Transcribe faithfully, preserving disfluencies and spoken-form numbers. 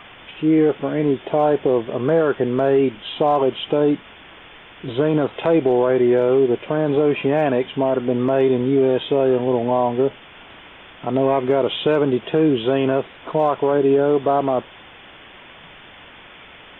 here for any type of American-made solid-state Zenith table radio. The Transoceanics might have been made in U S A a little longer. I know I've got a seventy-two Zenith clock radio by my